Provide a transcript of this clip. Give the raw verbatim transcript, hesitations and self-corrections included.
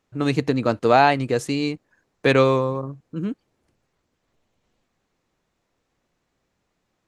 No me dijiste ni cuánto va, ni qué así, pero... ujú.